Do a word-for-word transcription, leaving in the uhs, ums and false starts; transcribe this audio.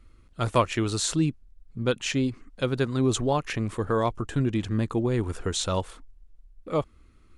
I thought she was asleep, but she evidently was watching for her opportunity to make away with herself. Oh,